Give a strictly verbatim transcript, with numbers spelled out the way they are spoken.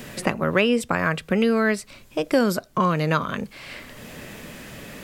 that were raised by entrepreneurs. It goes on and on.